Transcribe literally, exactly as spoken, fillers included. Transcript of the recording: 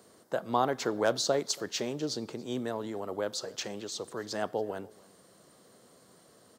that monitor websites for changes and can email you when a website changes. So for example, when